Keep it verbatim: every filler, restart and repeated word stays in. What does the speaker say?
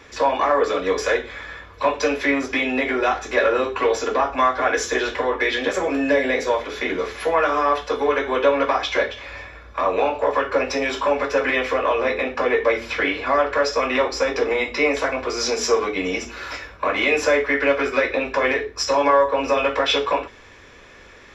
Some arrows on the outside. Compton Fields being niggled at to get a little closer. The back marker at this stage is probation, just about nine lengths off the field. Four and a half to go, they go down the back stretch. And One Crawford continues comfortably in front on Lightning Pilot by three. Hard pressed on the outside to maintain second position, Silver Guineas. On the inside, creeping up is Lightning Pilot. Storm Arrow comes under pressure. Come